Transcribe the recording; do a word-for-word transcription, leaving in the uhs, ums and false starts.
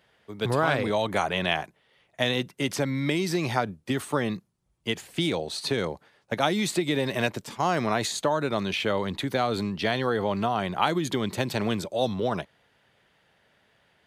the time right. we all got in at. And it, it's amazing how different it feels, too. Like, I used to get in, and at the time when I started on the show in two thousand, January of oh nine, I was doing ten ten wins all morning.